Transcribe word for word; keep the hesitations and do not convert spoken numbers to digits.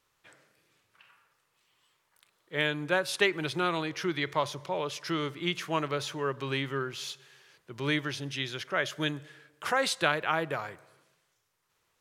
And that statement is not only true of the Apostle Paul, it's true of each one of us who are believers, the believers in Jesus Christ. When Christ died, I died.